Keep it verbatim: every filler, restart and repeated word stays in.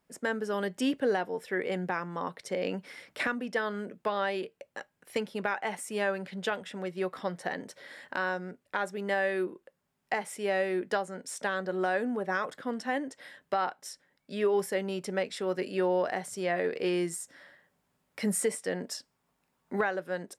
its members on a deeper level through inbound marketing can be done by thinking about S E O in conjunction with your content. Um, as we know, S E O doesn't stand alone without content, but you also need to make sure that your S E O is consistent, relevant,